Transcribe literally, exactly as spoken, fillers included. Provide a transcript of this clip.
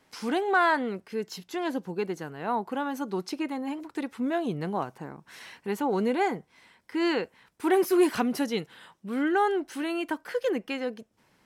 불행만 그 집중해서 보게 되잖아요. 그러면서 놓치게 되는 행복들이 분명히 있는 것 같아요. 그래서 오늘은 그 불행 속에 감춰진, 물론 불행이 더 크게 느껴지기